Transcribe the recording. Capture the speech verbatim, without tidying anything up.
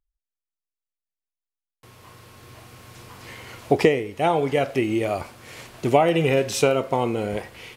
Okay, now we got the uh, dividing head set up on the